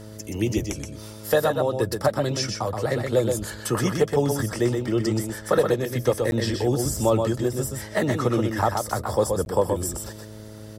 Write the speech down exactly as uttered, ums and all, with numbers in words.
immediately. Furthermore, the department should outline plans to repurpose reclaimed buildings for the benefit of N G Os, small businesses, and economic hubs across the province.